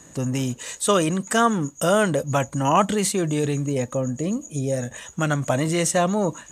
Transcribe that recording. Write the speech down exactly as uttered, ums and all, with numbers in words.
So income earned but not receive during the accounting year. మనం పని చేసాము,